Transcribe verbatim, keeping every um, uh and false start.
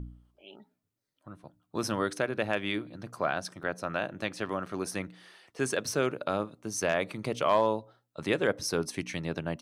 Wonderful. Well, listen, we're excited to have you in the class. Congrats on that. And thanks, everyone, for listening to this episode of The Zag. You can catch all of the other episodes featuring the other nineteen